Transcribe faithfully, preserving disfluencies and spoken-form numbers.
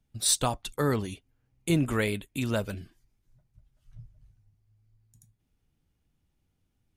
stopped early in grade eleven.